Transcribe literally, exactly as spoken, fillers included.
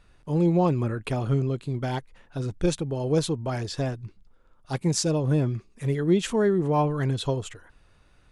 "Only one," muttered Calhoun, looking back as a pistol ball whistled by his head. "I can settle him," and he reached for a revolver in his holster.